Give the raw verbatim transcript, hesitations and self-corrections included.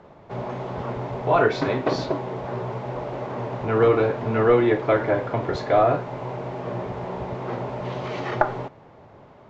Water snakes. Nerodia, Nerodia clarka comprascata.